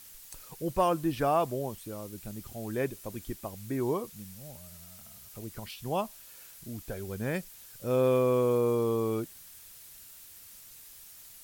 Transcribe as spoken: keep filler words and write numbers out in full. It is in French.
On parle déjà, bon, c'est avec un écran O L E D fabriqué par B O E, mais non, un fabricant chinois ou taïwanais. Euh...